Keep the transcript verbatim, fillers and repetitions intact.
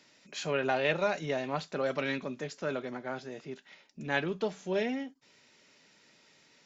sobre la guerra y además te lo voy a poner en contexto de lo que me acabas de decir. Naruto fue